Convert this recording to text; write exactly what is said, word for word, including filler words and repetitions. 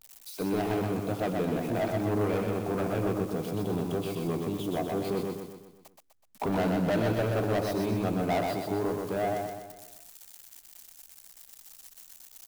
اللاعب المنتخب، لأن احنا آخر مرة لعبنا الكورة الحلوة كانت في ألفين وتمنتاشر و ألفين وسبعتاشر، كنا بقالنا تلات أربع سنين ما بنلعبش كورة بتاع